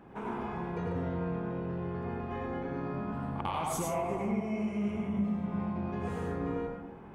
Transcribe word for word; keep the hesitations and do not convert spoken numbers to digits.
I saw the moon